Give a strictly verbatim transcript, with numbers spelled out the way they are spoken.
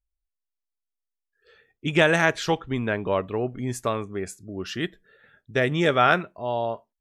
Igen, lehet sok minden gardrób, instance-based bullshit, de nyilván a